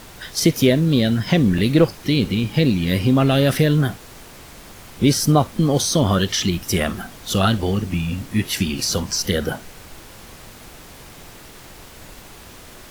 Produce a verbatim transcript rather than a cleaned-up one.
sitt hjem i en hemmelig grotte i de hellige Himalaya-fjellene. Hvis natten også har et slikt hjem, så er vår by utvilsomt stedet.